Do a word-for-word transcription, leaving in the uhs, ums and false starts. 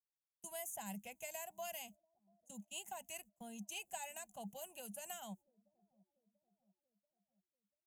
तुवें सारकें केल्यार बरें. चुकी खातीर खंयचीय कारणां खपोवन घेवचो ना हांव.